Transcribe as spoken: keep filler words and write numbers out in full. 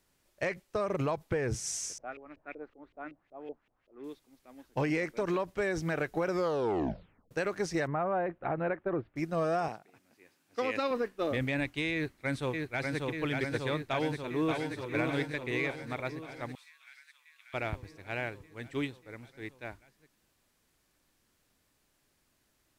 Héctor López. ¿Qué tal? Buenas tardes, ¿cómo están, Gustavo? Saludos, ¿cómo estamos? Oye, Héctor López, me recuerdo. Pero que se llamaba Héctor. Ah, no era Héctor Espino, ¿verdad? Sí, así es, así ¿Cómo es. estamos, Héctor? Bien, bien, aquí, Renzo. Gracias Renzo, aquí, por la invitación. Tavo, saludos. Esperando ahorita que llegue más raza que estamos para festejar al buen Chuy. Esperemos que ahorita